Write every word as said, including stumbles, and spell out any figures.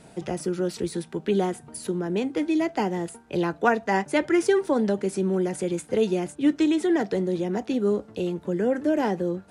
su rostro y sus pupilas sumamente dilatadas. En la cuarta se aprecia un fondo que simula ser estrellas y utiliza un atuendo llamativo en color dorado.